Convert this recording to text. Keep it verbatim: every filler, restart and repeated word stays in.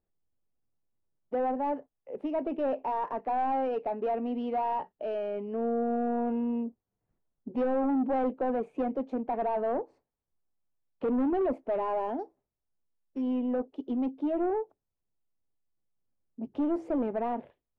De verdad, fíjate que a- acaba de cambiar mi vida en un, dio un vuelco de ciento ochenta grados que no me lo esperaba y, lo, qui- y me quiero, me quiero celebrar.